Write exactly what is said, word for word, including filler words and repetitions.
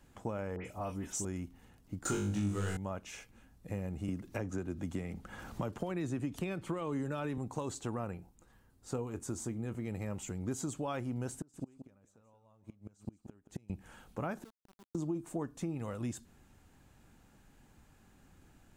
play. Obviously, he couldn't do very much, and he exited the game. My point is, if you can't throw, you're not even close to running. So it's a significant hamstring. This is why he missed this week, and I said all along he'd miss week thirteen. But I think this is week fourteen, or at least